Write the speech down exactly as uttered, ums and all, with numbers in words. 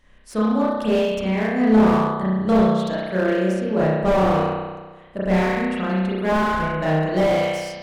Someone came tearing along and lunged at Curiously Wet Boy, apparently trying to grab him by the legs.